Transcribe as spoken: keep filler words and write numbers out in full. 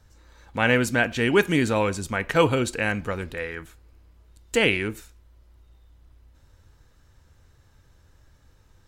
My name is Matt J. With me, as always, is my co-host and brother Dave. Dave?